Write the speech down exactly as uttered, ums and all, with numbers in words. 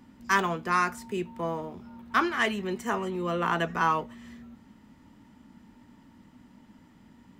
I don't dox people. I'm not even telling you a lot about